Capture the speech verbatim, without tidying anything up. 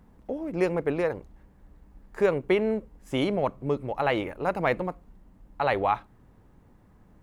โอ้ยเรื่องไม่เป็นเรื่องเครื่องปริ้นสีหมดหมึกหมดอะไรอีกแล้วทำไมต้องมาอะไรวะ